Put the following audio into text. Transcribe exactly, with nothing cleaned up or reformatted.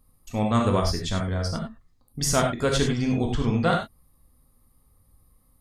Ondan da bahsedeceğim birazdan. Bir saatlik açabildiğin oturumda